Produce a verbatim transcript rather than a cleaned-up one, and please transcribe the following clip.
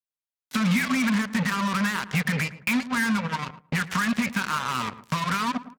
So you don't even have to download an app. You can be anywhere in the world. Your friend takes a uh, photo